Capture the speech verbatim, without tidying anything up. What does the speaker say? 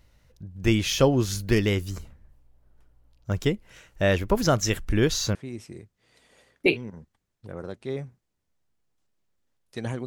des choses de la vie. OK? Euh, je ne vais pas vous en dire plus. Sí, sí. Sí. Mm, la verdad que tienes algún